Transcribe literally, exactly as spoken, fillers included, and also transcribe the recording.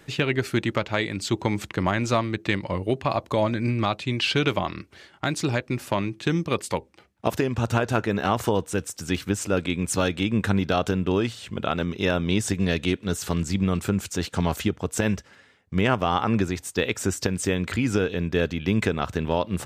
Jährige führt die Partei in Zukunft gemeinsam mit dem Europaabgeordneten Martin Schirdewan. Einzelheiten von Tim Britztrup. Auf dem Parteitag in Erfurt setzte sich Wissler gegen zwei Gegenkandidatinnen durch, mit einem eher mäßigen Ergebnis von siebenundfünfzig Komma vier Prozent. Mehr war angesichts der existenziellen Krise, in der die Linke nach den Worten